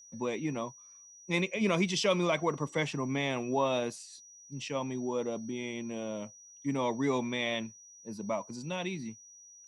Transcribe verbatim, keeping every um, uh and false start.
But, you know, and, you know, he just showed me like what a professional man was and showed me what uh, being, uh, you know, a real man is about. Because it's not easy.